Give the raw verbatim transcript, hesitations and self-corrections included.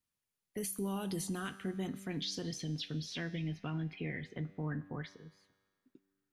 This law does not prevent French citizens from serving as volunteers in foreign forces.